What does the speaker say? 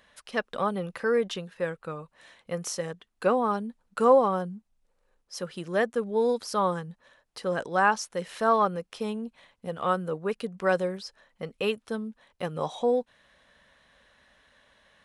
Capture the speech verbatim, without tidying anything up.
kept on encouraging Ferko and said, "Go on, go on." So he led the wolves on, till at last they fell on the king and on the wicked brothers, and ate them, and the whole